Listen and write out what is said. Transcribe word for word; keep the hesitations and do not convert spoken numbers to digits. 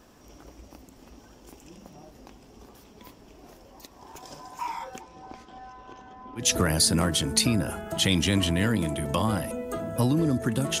Switchgrass in Argentina, change engineering in Dubai, aluminum production